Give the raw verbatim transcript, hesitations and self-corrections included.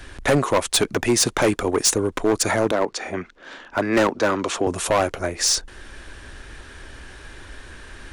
Pencroff took the piece of paper which the reporter held out to him, and knelt down before the fireplace.